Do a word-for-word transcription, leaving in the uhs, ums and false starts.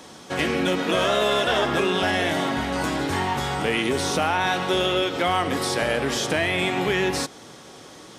In the blood of the Lamb, lay aside the garments that are stained with